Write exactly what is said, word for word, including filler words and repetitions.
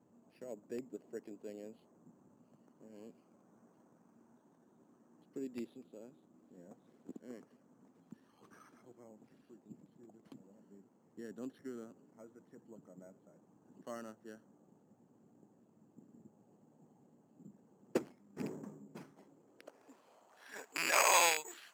Show how big the frickin' thing is. Alright. It's pretty decent size. Yeah. Alright. I hope I don't freaking screw this one up, dude. Yeah, don't screw that. How's the tip look on that side? Far enough, yeah. No!